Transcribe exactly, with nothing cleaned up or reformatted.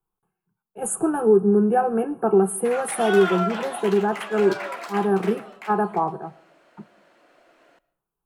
És conegut mundialment per la seua sèrie de llibres derivats del "Pare ric, pare pobre".